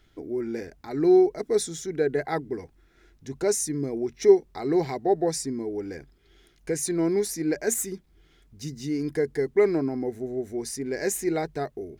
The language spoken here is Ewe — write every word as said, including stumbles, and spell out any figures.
wòle alo eƒe susuɖeɖe agblɔ, dukɔ si me wòtso alo habɔbɔ si me wòle, kesinɔnu si le esi, dzidzi ŋkeke kple nɔnɔme vovovo si le esi la ta o.